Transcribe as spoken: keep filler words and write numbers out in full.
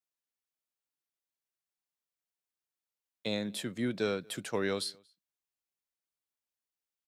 And to view the tutorials